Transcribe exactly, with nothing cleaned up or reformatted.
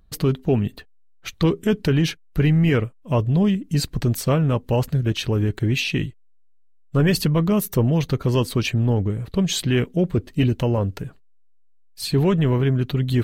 Стоит помнить, что это лишь пример одной из потенциально опасных для человека вещей. На месте богатства может оказаться очень многое, в том числе опыт или таланты. Сегодня во время литургии